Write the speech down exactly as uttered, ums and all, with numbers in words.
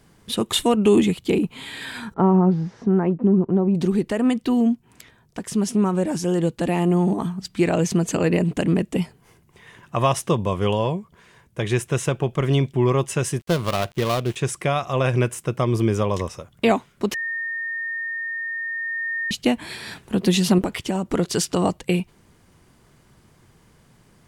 z Oxfordu, že chtějí uh, najít no, nový druhy termitů, tak jsme s nima vyrazili do terénu a sbírali jsme celý den termity. A vás to bavilo, takže jste se po prvním půlroce sice vrátila do Česka, ale hned jste tam zmizela zase. Jo, pod... ještě, protože jsem pak chtěla procestovat i